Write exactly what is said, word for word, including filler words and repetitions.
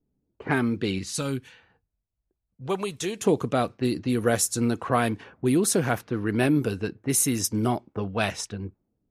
can be. So when we do talk about the, the arrest and the crime, we also have to remember that this is not the West, and